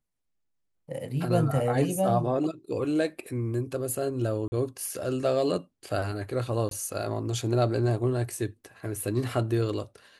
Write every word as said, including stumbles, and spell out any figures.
تقريبا انا عايز تقريبا. اصعبها لك واقول لك ان انت مثلا لو جاوبت السؤال ده غلط فاحنا كده خلاص ما قلناش هنلعب، لان هكون انا كسبت. احنا مستنيين حد يغلط.